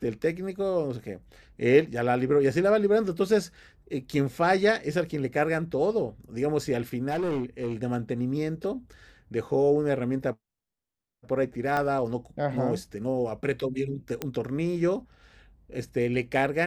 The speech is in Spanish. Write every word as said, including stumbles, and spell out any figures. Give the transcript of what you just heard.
del técnico, no sé qué, él ya la libró y así la va librando. Entonces, eh, quien falla es al quien le cargan todo. Digamos, si al final el, el de mantenimiento dejó una herramienta por ahí tirada o no, no, este, no apretó bien un, un tornillo, este, le cargan